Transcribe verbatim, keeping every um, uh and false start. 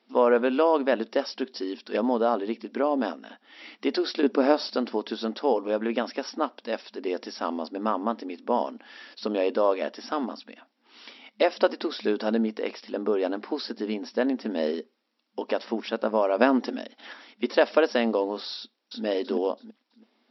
var överlag väldigt destruktivt och jag mådde aldrig riktigt bra med henne. Det tog slut på hösten tjugohundratolv och jag blev ganska snabbt efter det tillsammans med mamman till mitt barn som jag idag är tillsammans med. Efter att det tog slut hade mitt ex till en början en positiv inställning till mig och att fortsätta vara vän till mig. Vi träffades en gång hos mig då